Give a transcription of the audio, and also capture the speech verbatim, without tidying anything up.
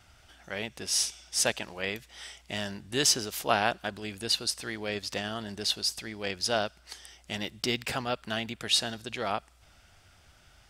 right? This second wave, and this is a flat. I believe this was three waves down and this was three waves up, and it did come up ninety percent of the drop.